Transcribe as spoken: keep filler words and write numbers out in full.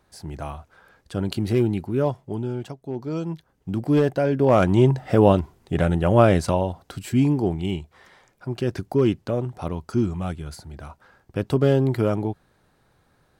있습니다. 저는 김세윤이고요. 오늘 첫 곡은 누구의 딸도 아닌 혜원이라는 영화에서 두 주인공이 함께 듣고 있던 바로 그 음악이었습니다. 베토벤 교향곡